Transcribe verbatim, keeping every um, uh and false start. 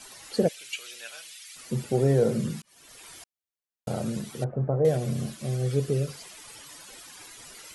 C'est la culture générale. On pourrait euh, euh, la comparer à un, à un G P S.